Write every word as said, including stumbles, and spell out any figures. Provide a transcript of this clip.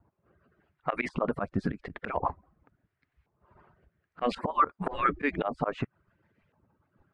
Han visslade faktiskt riktigt bra. Hans far var byggnadsarkitekt.